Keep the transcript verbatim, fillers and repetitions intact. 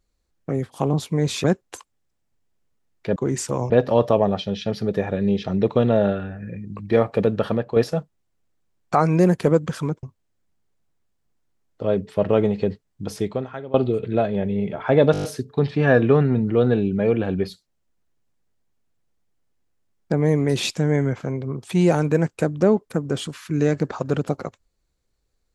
طيب خلاص ماشي بات. كويسة اه. كبات اه طبعا عشان الشمس ما تحرقنيش. عندكم هنا بيبيعوا كبات بخامات كويسة؟ عندنا كبات بخامات. طيب فرجني كده، بس يكون حاجة برضو، لا يعني حاجة بس تكون فيها لون من لون المايو اللي هلبسه. تمام ماشي تمام يا فندم، في عندنا الكبدة والكبدة، شوف اللي يعجب حضرتك أكتر.